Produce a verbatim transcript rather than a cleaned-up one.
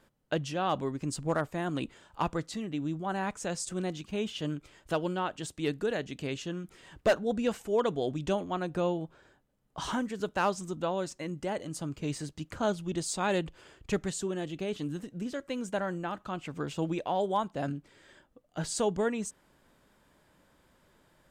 a job where we can support our family, opportunity. We want access to an education that will not just be a good education, but will be affordable. We don't want to go hundreds of thousands of dollars in debt in some cases because we decided to pursue an education. Th- these are things that are not controversial. We all want them. Uh, so Bernie